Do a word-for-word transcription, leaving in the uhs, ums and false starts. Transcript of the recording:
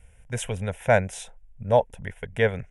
This was an offence not to be forgiven.